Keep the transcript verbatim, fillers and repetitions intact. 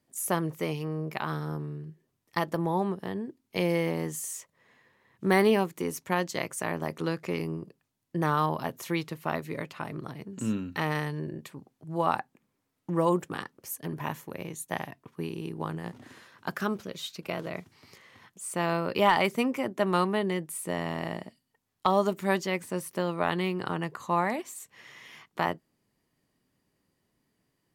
something um, at the moment is many of these projects are like looking now at three to five year timelines mm. and what roadmaps and pathways that we want to accomplish together. So, yeah, I think at the moment it's uh, all the projects are still running on a course, but